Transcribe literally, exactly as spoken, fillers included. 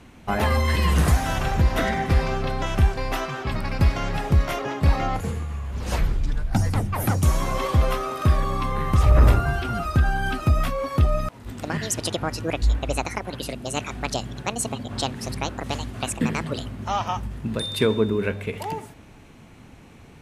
好呀。तमाम इस बच्चे के पहुंच से दूर रखिए। तबीयत ज्यादा खराब होने की सूरत में जहर खाकर मर जाए। मरने से पहले चैनल को सब्सक्राइब और बेल आइकन प्रेस करना ना भूलें। बच्चों को दूर रखें।